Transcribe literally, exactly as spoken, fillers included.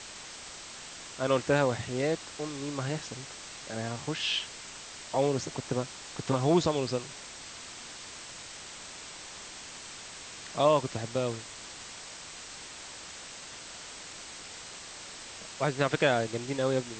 انا قلتها وحياة امي ما هيحصل. انا هخش عمر وسلمى، كنت بقى كنت مهووس عمر وسلمى. اه كنت بحبها قوي. واحد على فكرة جامدين قوي يا ابني.